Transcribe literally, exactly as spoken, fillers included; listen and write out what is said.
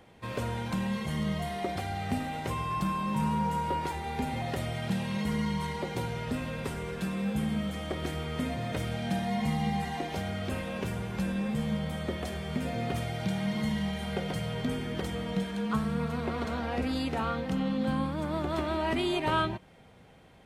아리랑